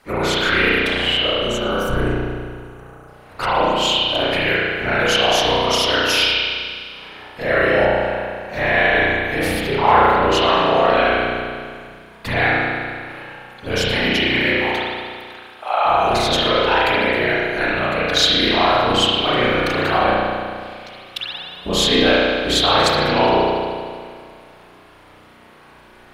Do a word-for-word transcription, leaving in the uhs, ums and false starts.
was created so it was earthly. Columns up here, and that is also a search area. And if the articles are more than ten, there's paging enabled. Uh, let's just go back in again and look at the C D articles. I'm going to click on it. We'll see that besides the global